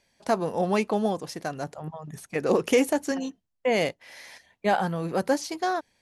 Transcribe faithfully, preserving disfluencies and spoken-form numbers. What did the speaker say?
多分思い込もうとしてたんだと思うんですけど、警察に行って、いや、あの、私が